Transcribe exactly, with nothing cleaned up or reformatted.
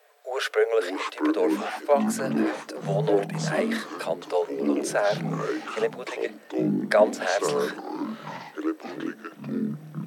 Ursprünglich in Dübendorf aufgewachsen, heute Wohnort in Eich, Kanton Luzern. Helene Budliger, ganz herzlich